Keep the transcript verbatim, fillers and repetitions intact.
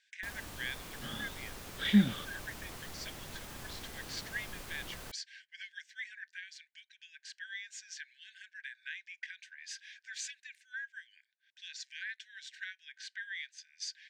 Cabot Red in the Caribbean, rated for everything from simple tours to extreme adventures. With over three hundred thousand bookable experiences in one hundred ninety countries, there's something for everyone. Plus, Viator's travel experiences